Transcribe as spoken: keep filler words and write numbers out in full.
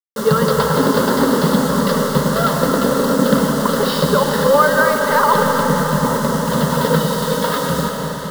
Doing it. I'm so bored right now.